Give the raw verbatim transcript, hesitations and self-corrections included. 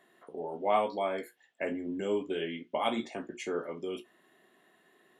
or wildlife, and you know the body temperature of those